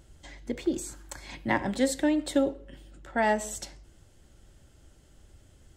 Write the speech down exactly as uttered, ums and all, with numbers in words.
the piece. Now I'm just going to press